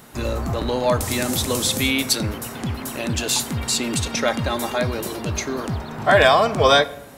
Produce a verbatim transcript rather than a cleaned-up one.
The, the low R P Ms, low speeds, and, and just seems to track down the highway a little bit truer. All right, Alan. Well, that